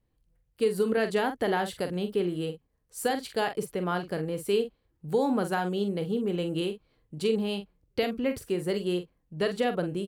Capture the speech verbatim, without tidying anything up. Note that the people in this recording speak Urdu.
کہ زمرہ جات تلاش کرنے کے لیے سرچ کا استعمال کرنے سے وہ مضامین نہیں ملیں گے جنہیں ٹیمپلیٹس کے ذریعے درجہ بندی